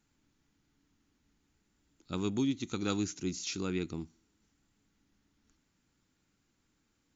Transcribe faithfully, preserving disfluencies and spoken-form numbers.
а вы будете когда выстроить с человеком